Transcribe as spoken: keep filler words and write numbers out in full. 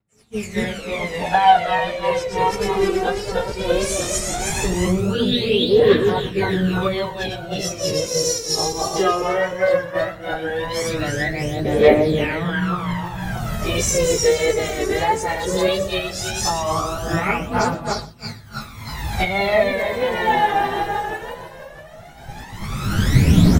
This is the last swinging song.